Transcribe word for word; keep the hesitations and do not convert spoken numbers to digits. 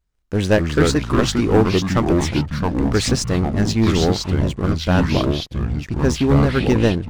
There's that There's cursed Christy Oldford trumpet speak, persisting, as usual, in his run of bad luck, because he will never give in.